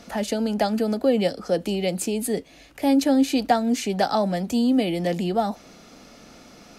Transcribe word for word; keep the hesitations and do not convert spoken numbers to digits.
他生命当中的贵人和第一任妻子，堪称是当时的澳门第一美人的黎万